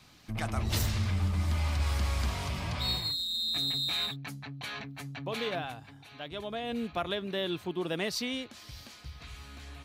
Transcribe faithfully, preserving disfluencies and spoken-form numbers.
Catalunya. Bon dia. D'aquí a un moment parlem del futur de Messi.